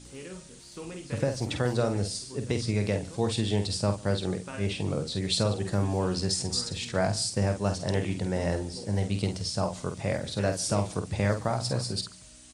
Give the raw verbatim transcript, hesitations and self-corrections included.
So fasting turns on this, it basically, again, forces you into self-preservation mode. So your cells become more resistant to stress, they have less energy demands, and they begin to self-repair. So that self-repair process is